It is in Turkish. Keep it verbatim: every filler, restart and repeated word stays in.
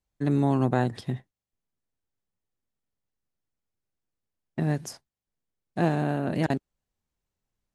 Marilyn Monroe belki. Evet. Ee, yani